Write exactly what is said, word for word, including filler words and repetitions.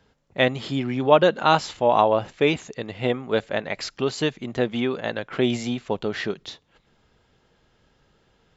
And he rewarded us for our faith in him with an exclusive interview and a crazy photo shoot.